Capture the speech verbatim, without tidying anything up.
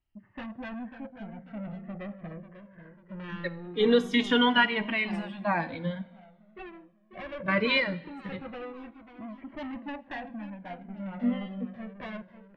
São planos futuros, se nunca der certo. Mas... E no sítio não daria pra eles ajudarem, né? Sim. Daria? Sim. Fica muito mais fácil, na verdade, dos nossos